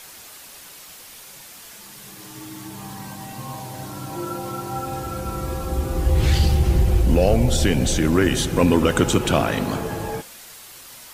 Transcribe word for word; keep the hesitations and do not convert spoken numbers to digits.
Long since erased from the records of time,